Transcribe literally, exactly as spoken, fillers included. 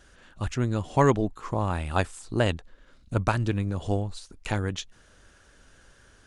Uttering a horrible cry, I fled, abandoning the horse, the carriage,